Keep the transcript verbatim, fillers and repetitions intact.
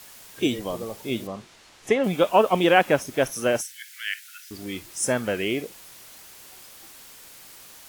Így van, így van. Célunk, amire elkezdtük ezt az ezt az új szenvedélyt,